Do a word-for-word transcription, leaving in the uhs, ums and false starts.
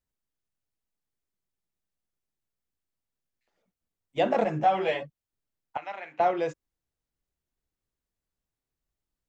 Y anda rentable, anda rentable.